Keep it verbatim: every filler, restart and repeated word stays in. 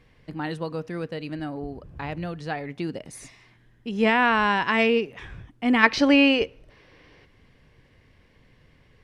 Like, might as well go through with it, even though I have no desire to do this. Yeah, I, and actually,